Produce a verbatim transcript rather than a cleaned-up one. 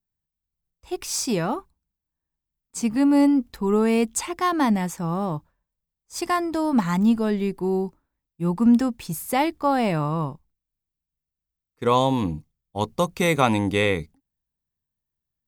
택시요? 지금은 도로에 차가 많아서 시간도 많이 걸리고 요금도 비쌀 거예요. 그럼 어떻게 가는 게